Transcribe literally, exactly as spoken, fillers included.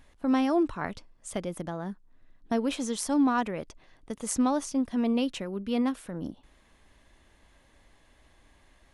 "For my own part," said Isabella, "my wishes are so moderate that the smallest income in nature would be enough for me."